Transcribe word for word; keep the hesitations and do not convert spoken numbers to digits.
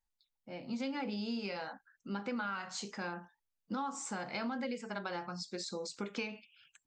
é, engenharia, matemática. Nossa, é uma delícia trabalhar com essas pessoas, porque